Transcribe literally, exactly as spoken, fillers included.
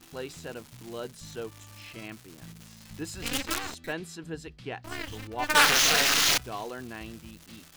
playset of blood-soaked champions. This is as expensive as it gets. The walkers are one dollar ninety each.